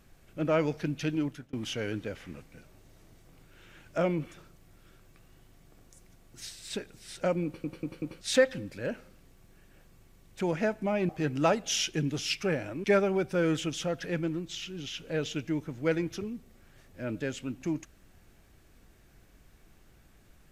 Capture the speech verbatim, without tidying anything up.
and I will continue to do so indefinitely. Um, se um, secondly, to have my lights in the Strand, together with those of such eminences as the Duke of Wellington and Desmond Tutu,